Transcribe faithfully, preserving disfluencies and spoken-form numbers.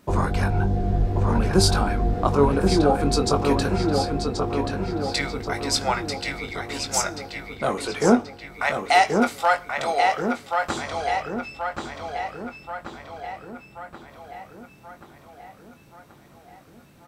Over again. Over Only again. This time, I'll throw in a few orphans and some kittens. Dude, I just wanted to give you your pizza. Now, is it here? I'm at the front door. At the front door. At the front door. At the front door.